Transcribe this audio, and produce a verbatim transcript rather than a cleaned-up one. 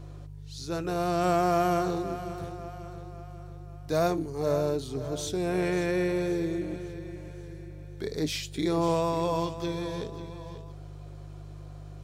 زنند دم از حسین به اشتیاق